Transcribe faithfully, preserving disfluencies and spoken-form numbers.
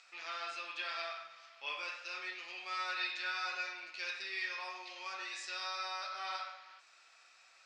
منها زوجها وبث منهما رجالا كثيرا ونساء